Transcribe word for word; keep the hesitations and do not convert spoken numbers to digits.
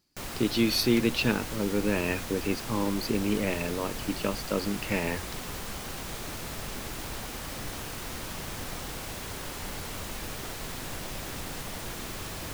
Did you see the chap over there with his arms in the air like he just doesn't care?